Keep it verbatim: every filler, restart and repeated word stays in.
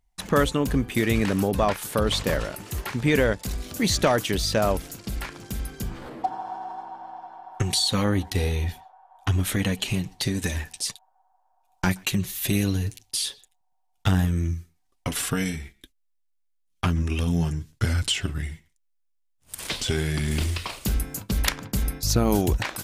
Personal computing in the mobile-first era. Computer, restart yourself. I'm sorry, Dave. I'm afraid I can't do that. I can feel it. I'm afraid. I'm low on battery. Dave. So,